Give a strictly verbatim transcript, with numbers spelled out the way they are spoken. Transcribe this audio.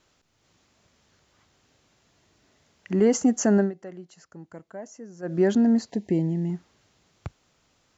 лестница на металлическом каркасе с забежными ступенями